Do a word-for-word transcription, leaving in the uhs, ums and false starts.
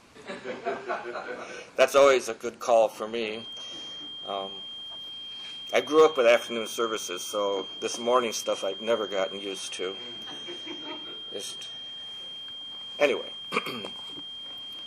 That's always a good call for me. Um, I grew up with afternoon services, so this morning stuff I've never gotten used to. Just, anyway.